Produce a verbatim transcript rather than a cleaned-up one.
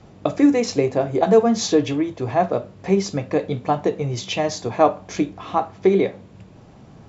A few days later, he underwent surgery to have a pacemaker implanted in his chest to help treat heart failure.